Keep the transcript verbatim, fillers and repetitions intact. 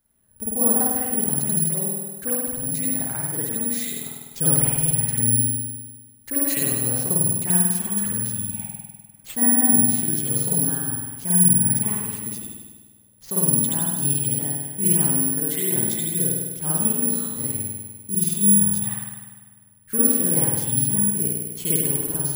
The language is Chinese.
不过当他遇到郑州周同知的儿子周舍，就改变了主意。周舍和宋引章相处了几年，三番五次求宋妈妈将女儿嫁给自己。宋引章也觉得遇到了一个知冷知热、条件又好的人，一心到家。如此两情相悦，却得不到